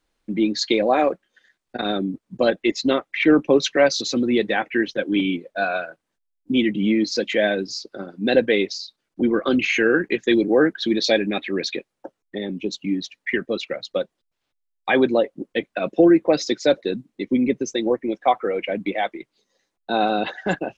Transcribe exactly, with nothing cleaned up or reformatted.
being scale out. Um, but it's not pure Postgres. So some of the adapters that we uh, needed to use, such as uh, Metabase, we were unsure if they would work. So we decided not to risk it and just used pure Postgres. But I would like uh, pull requests accepted. If we can get this thing working with Cockroach, I'd be happy. Uh,